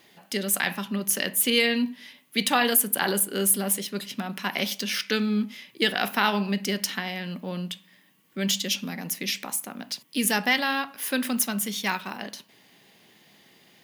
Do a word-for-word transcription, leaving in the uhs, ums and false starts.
dir das einfach nur zu erzählen. Wie toll das jetzt alles ist, lasse ich wirklich mal ein paar echte Stimmen ihre Erfahrungen mit dir teilen und wünsche dir schon mal ganz viel Spaß damit. Isabella, fünfundzwanzig Jahre alt.